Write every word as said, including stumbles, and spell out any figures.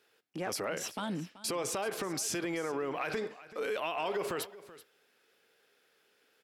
Yeah, that's right. It's fun. So aside from sitting in a room, I think I'll go first.